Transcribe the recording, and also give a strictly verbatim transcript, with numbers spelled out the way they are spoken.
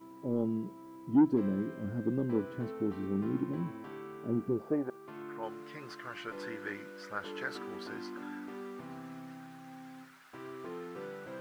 on Udemy. I have a number of chess courses on Udemy, and you can see that from Kingscrusher T V slash chess courses.